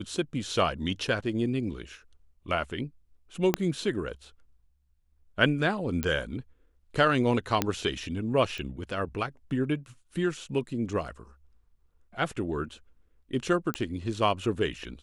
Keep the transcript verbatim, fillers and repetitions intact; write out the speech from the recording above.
would sit beside me chatting in English, laughing, smoking cigarettes, and now and then carrying on a conversation in Russian with our black-bearded, fierce-looking driver, afterwards interpreting his observations